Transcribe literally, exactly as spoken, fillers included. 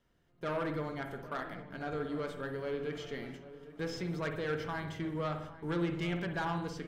They're already going after Kraken, another U S regulated exchange. This seems like they are trying to uh, really dampen down the